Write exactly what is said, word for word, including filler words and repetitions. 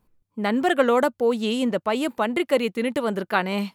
நண்பர்களோட போயி இந்த பையன் பன்றிக்கறிய தின்னுட்டு வந்திருக்கானே.